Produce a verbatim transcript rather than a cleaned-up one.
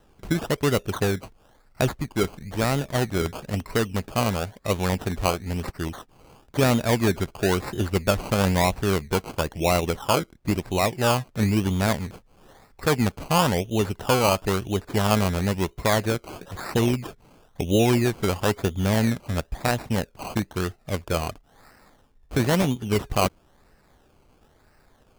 Two separate episodes, I speak with John Eldredge and Craig McConnell of Ransom Park Ministries. John Eldredge, of course, is the best-selling author of books like Wild at Heart, Beautiful Outlaw, and Moving Mountains. Craig McConnell was a co-author with John on a number of projects, a sage, a warrior for the hearts of men, and a passionate seeker of God. Presenting this podcast